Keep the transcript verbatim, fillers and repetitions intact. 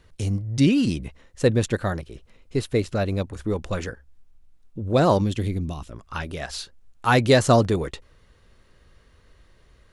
"Indeed," said Mister Carnegie, his face lighting up with real pleasure. "Well, Mister Higginbotham, I guess. I guess I'll do it."